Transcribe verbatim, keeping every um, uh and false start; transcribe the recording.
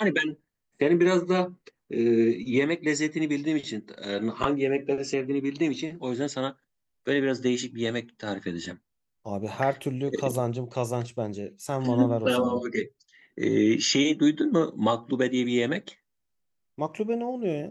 Yani ben senin biraz da e, yemek lezzetini bildiğim için, e, hangi yemekleri sevdiğini bildiğim için o yüzden sana böyle biraz değişik bir yemek tarif edeceğim. Abi her türlü kazancım kazanç bence. Sen bana ver o Tamam, zaman. okey. E, şeyi duydun mu? Maklube diye bir yemek. Maklube ne oluyor ya?